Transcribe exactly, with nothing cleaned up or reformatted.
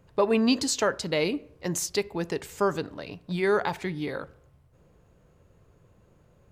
But we need to start today and stick with it fervently, year after year.